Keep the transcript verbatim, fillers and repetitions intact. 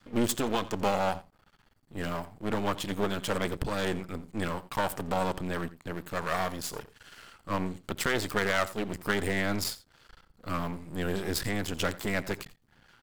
we still want the ball. You know, we don't want you to go in there and try to make a play and, you know, cough the ball up and never, never recover, obviously. Um, but Trey's a great athlete with great hands. Um, you know, his, his hands are gigantic.